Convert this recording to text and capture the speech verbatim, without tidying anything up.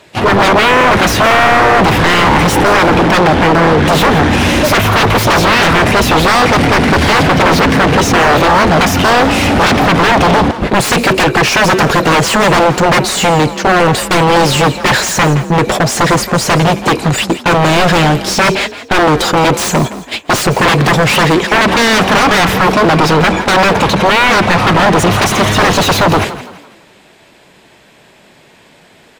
La maman reçoit des frères restés à l'hôpital pendant dix jours. Ça fera tous les jours, rentrer ce genre, pour que les autres puissent venir parce que il y a un problème de l'eau. On sait que quelque chose est en préparation, on va nous tomber dessus, mais tout le monde ferme les yeux, personne ne prend ses responsabilités, confie amer et inquiet à notre médecin. Et son collègue de renchérir. On n'a pas pour affronter la deuxième vague, un manque d'équipement et parfois des infrastructures qui se sont développées.